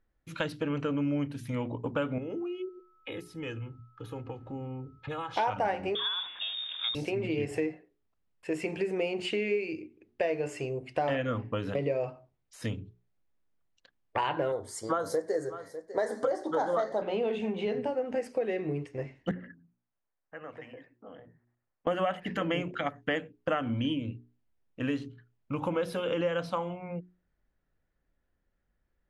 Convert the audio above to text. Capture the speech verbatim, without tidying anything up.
ficar experimentando muito, assim. Eu, eu pego um e esse mesmo. Eu sou um pouco Ah, tá, relaxado entendi. nesse Entendi. sentido. Você, você simplesmente pega assim o que É, tá não, pois é. melhor. Sim. Ah, não, sim, com Mas, certeza. Mas o preço do mas eu café acho. também hoje em dia não tá dando pra escolher muito, né? É, não, tem isso também. Mas eu acho que também o café, pra mim, ele. No começo ele era só um.